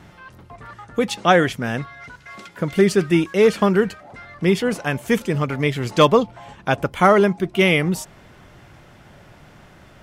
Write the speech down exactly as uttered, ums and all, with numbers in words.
Which Irishman completed the eight hundred metres and fifteen hundred metres double at the Paralympic Games